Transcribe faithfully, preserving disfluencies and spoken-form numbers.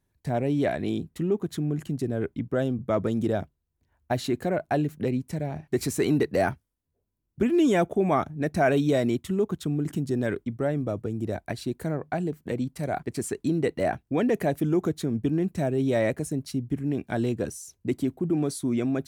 tarayya ne tun lokacin mulkin Janar Ibrahim Babangida a shekarar alif ɗari tara da casa'in da ɗaya. Birnin ya koma na tarayya ne tun lokacin mulkin Janar Ibrahim Babangida a shekarar alif ɗari tara da casa'in da ɗaya, wanda kafin lokacin birnin tarayya ya kasance birnin a Legas da ke kudu maso yammacin